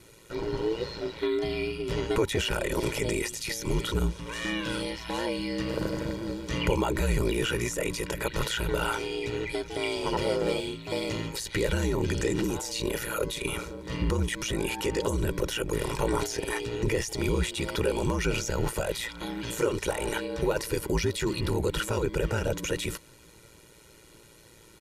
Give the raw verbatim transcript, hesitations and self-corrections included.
Pocieszają, kiedy jest ci smutno. Pomagają, jeżeli zajdzie taka potrzeba. Wspierają, gdy nic ci nie wychodzi. Bądź przy nich, kiedy one potrzebują pomocy. Gest miłości, któremu możesz zaufać. Frontline. Łatwy w użyciu i długotrwały preparat przeciw